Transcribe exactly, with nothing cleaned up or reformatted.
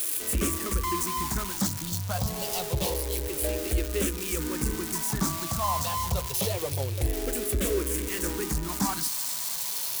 Currently we concurrently pressing the envelope so you can see the epitome of what you would consider the calm masters of the ceremony. Producer poetry and original artists.